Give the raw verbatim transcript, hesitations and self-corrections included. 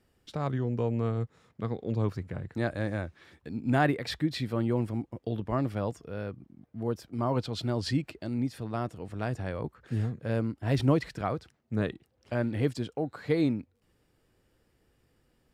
stadion dan uh, naar een onthoofding kijken. Ja, ja, ja. Na die executie van Johan van Oldenbarneveld uh, wordt Maurits al snel ziek en niet veel later overlijdt hij ook. Ja. Um, hij is nooit getrouwd. Nee. En heeft dus ook geen